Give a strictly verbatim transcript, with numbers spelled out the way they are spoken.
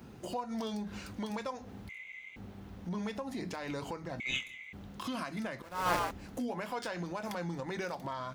คนมึงมึงไม่ต้องมึงไม่ต้องเสียใจเลยคนแบบนี้คือหาที่ไหนก็ได้กูไม่เข้าใจมึงว่าทำไมมึงไม่เดินออกมา